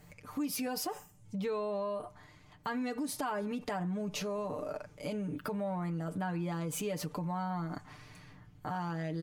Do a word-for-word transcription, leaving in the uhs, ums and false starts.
juiciosa. Yo... A mí me gustaba imitar mucho en, como en las navidades y eso, como a, a